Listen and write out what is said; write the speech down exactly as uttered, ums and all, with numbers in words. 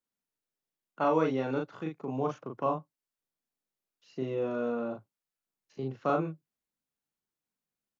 Ah ouais, il y a un autre truc que moi je peux pas, c'est, heu, c'est une femme